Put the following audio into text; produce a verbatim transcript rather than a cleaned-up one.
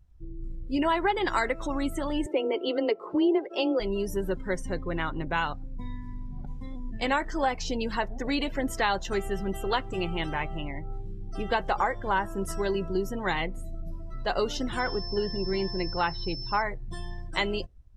You know, I read an article recently saying that even the Queen of England uses a purse hook when out and about. In our collection, you have three different style choices when selecting a handbag hanger. You've got the art glass in swirly blues and reds, the ocean heart with blues and greens and a glass-shaped heart, and the